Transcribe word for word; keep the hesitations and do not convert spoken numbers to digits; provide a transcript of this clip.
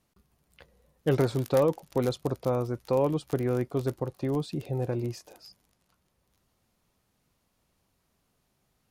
El resultado ocupó las portadas de todos los periódicos deportivos y generalistas.